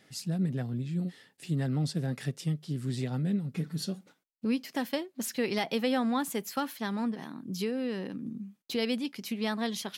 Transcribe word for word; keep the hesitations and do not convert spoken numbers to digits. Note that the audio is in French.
l'islam et de la religion. Finalement, c'est un chrétien qui vous y ramène en quelque sorte. Oui, tout à fait, parce qu'il a éveillé en moi cette soif finalement de ben, Dieu. Euh, tu l'avais dit que tu viendrais le chercher